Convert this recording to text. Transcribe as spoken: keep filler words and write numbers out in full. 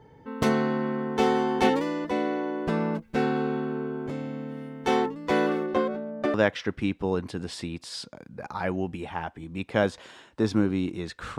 With extra people into the seats, I will be happy because this movie is crazy.